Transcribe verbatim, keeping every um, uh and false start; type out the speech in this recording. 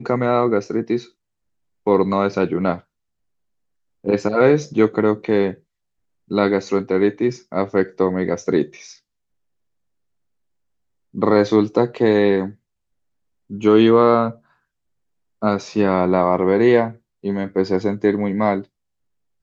Nunca me ha dado gastritis por no desayunar. Esa vez yo creo que la gastroenteritis afectó mi gastritis. Resulta que yo iba hacia la barbería y me empecé a sentir muy mal